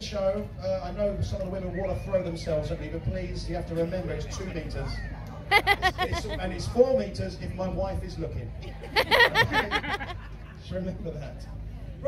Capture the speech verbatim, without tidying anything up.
Show. Uh, I know some of the women want to throw themselves at me, but please, you have to remember it's two metres. it's, it's, and it's four metres if my wife is looking. Just remember that.